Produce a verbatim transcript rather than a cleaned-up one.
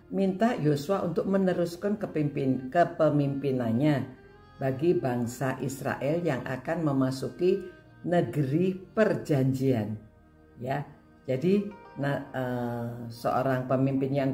minta Yosua untuk meneruskan kepimpin, kepemimpinannya bagi bangsa Israel yang akan memasuki negeri perjanjian. Ya, jadi nah, uh, seorang pemimpin yang